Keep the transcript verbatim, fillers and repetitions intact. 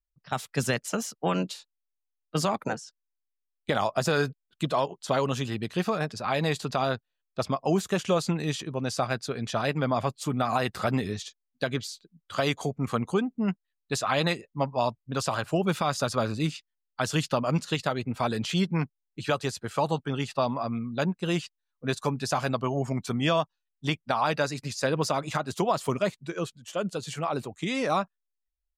Kraftgesetzes und Besorgnis. Genau, also es gibt auch zwei unterschiedliche Begriffe. Das eine ist total, dass man ausgeschlossen ist, über eine Sache zu entscheiden, wenn man einfach zu nahe dran ist. Da gibt es drei Gruppen von Gründen. Das eine, man war mit der Sache vorbefasst, also weiß ich, als Richter am Amtsgericht habe ich den Fall entschieden. Ich werde jetzt befördert, bin Richter am, am Landgericht und jetzt kommt die Sache in der Berufung zu mir. Liegt nahe, dass ich nicht selber sage, ich hatte sowas von Recht in der ersten Instanz, das ist schon alles okay, ja.